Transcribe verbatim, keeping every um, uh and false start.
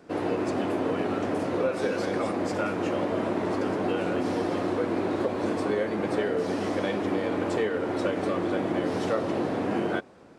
It's good for you, man. Well, that's it. It's a current stand shot. It's nothing to do anything. But composites are the only material that you can engineer the material at the same time as engineering the structure.